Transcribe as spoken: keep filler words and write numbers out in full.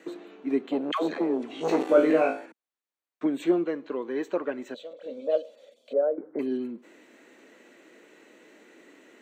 y de quien no se dice cuál era la función dentro de esta organización criminal que hay en